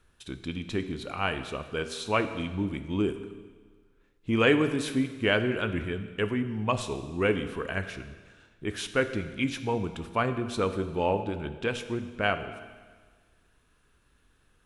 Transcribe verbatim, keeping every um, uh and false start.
Did he take his eyes off that slightly moving lid? He lay with his feet gathered under him, every muscle ready for action, expecting each moment to find himself involved in a desperate battle.